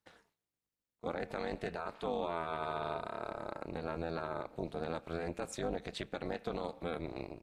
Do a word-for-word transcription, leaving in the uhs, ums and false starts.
correttamente dato a, nella, nella, appunto, nella presentazione, che ci permettono ehm,